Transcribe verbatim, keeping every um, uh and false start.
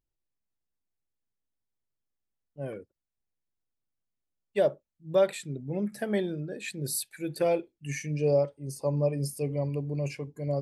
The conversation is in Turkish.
Evet. Ya bak şimdi bunun temelinde şimdi spiritüel düşünceler, insanlar Instagram'da buna çok yöneldi.